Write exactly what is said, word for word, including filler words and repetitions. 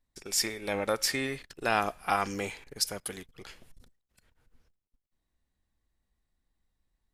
Sí, la verdad sí la amé esta película.